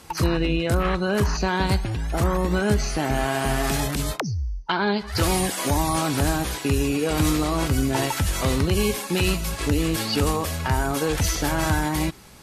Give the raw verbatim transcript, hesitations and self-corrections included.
to the other side, other side. I don't wanna be alone tonight, or leave me with your outer side.